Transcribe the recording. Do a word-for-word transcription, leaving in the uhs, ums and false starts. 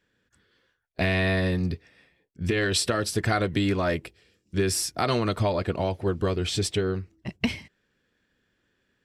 And there starts to kind of be like this, I don't want to call it like an awkward brother sister